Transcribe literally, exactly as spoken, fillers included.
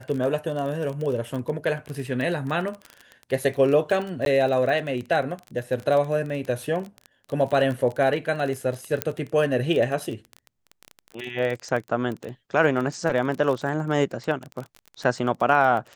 tú me hablaste una vez de los mudras, son como que las posiciones de las manos que se colocan eh, a la hora de meditar, ¿no? De hacer trabajo de meditación, como para enfocar y canalizar cierto tipo de energía, ¿es así? Eh, Exactamente. Claro, y no necesariamente lo usas en las meditaciones, pues. O sea, sino para